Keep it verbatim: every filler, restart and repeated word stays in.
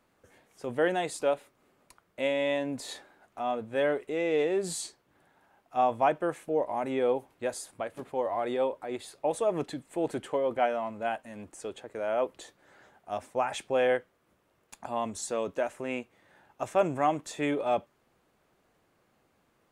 So very nice stuff. And uh, there is uh, Viper four audio. Yes, Viper four audio. I also have a tu full tutorial guide on that, and so check it out. A Flash player. Um, so definitely a fun ROM to uh,